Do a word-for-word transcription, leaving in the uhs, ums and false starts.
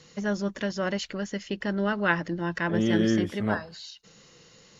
Mas as outras horas que você fica no aguardo, então acaba sendo sempre Isso, não. mais.